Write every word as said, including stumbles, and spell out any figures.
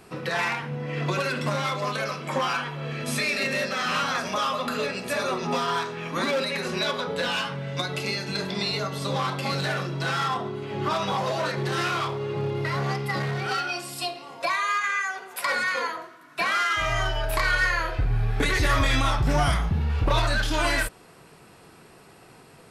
Die, but his pride won't let him cry. Seen it in the eyes, mama couldn't tell him why. Real niggas never die. My kids lift me up so I can't let them down. I'ma hold it down. I'ma turn this shit downtown, downtown. Bitch, I'm in my prime. Bought the twins.